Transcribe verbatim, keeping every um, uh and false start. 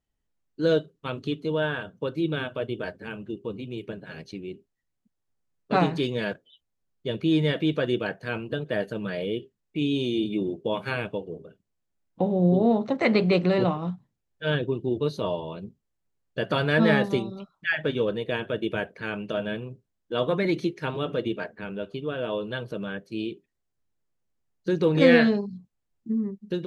เลิกความคิดที่ว่าคนที่มาปฏิบัติธรรมคือคนที่มีปัญหาชีวิตเพราะจริงๆอ่ะอย่างพี่เนี่ยพี่ปฏิบัติธรรมตั้งแต่สมัยพี่อยู่ป .ห้า ป .หก อ่ะโอ้โหตั้งแต่เด็กๆเลยเหรอใช่คุณครูก็สอนแต่ตอนนั้นเเนี่ยสิ่งที่ออได้ประโยชน์ในการปฏิบัติธรรมตอนนั้นเราก็ไม่ได้คิดคำว่าปฏิบัติธรรมเราคิดว่าเรานั่งสมาธิซึ่งตรงคือเนี้ยอืมซึ่ง